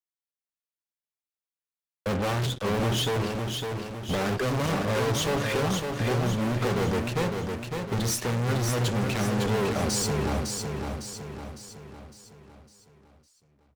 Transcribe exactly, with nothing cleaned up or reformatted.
Bergama, Ayasofya ve Büyükada'daki Hristiyanların hac mekanları aslında.